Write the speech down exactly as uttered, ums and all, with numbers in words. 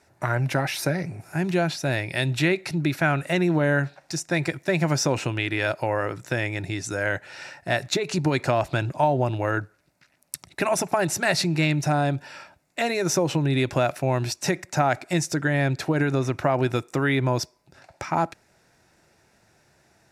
I'm Josh Sang. I'm Josh Sang. And Jake can be found anywhere. Just think think of a social media or a thing, and he's there at Jakey Boy Kaufman, all one word. You can also find Smashing Game Time, any of the social media platforms, TikTok, Instagram, Twitter. Those are probably the three most pop.